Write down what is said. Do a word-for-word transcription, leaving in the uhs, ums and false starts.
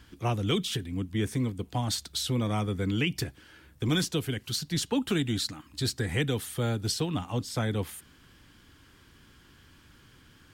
rather load shedding would be a thing of the past sooner rather than later. The Minister of Electricity spoke to Radio Islam just ahead of uh, the SONA outside of